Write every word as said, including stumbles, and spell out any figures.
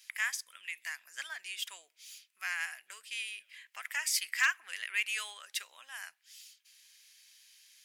podcast cũng là một nền tảng rất là digital. Và đôi khi podcast chỉ khác với lại radio ở chỗ là